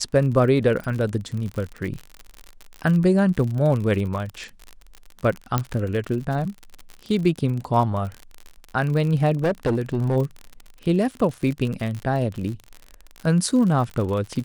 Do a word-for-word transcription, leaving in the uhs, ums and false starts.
Sven buried her under the juniper tree and began to mourn very much. But after a little time, he became calmer, and when he had wept a little more, he left off weeping entirely, and soon afterwards he